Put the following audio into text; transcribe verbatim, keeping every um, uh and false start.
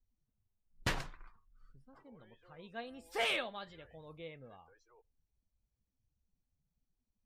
ふざけんな、もう大概にせえよマジでこのゲームは。